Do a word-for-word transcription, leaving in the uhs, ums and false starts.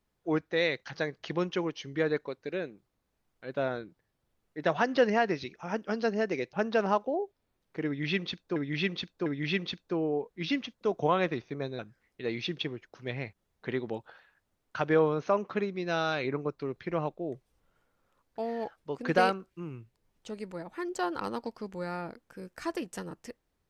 올 때 가장 기본적으로 준비해야 될 것들은 일단 일단 환전해야 되지. 환, 환전해야 되겠. 환전하고 그리고 유심칩도 유심칩도 유심칩도 유심칩도 공항에서 있으면은 일단 유심칩을 구매해. 그리고 뭐 가벼운 선크림이나 이런 것도 필요하고 어, 뭐 근데 그다음 음 저기 뭐야, 환전 안 하고 그 뭐야, 그 카드 있잖아.